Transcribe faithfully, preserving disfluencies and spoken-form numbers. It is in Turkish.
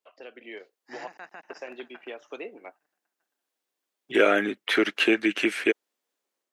attırabiliyor. Bu sence bir fiyasko değil mi? Yani Türkiye'deki fiyat